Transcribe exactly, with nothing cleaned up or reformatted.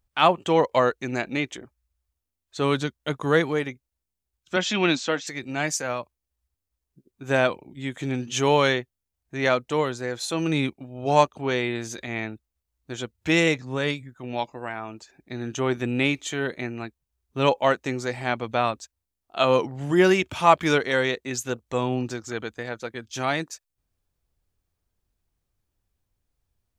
outdoor art in that nature. So it's a, a great way to, especially when it starts to get nice out, that you can enjoy the outdoors. They have so many walkways, and there's a big lake you can walk around and enjoy the nature and like little art things they have about. A really popular area is the Bones exhibit. They have like a giant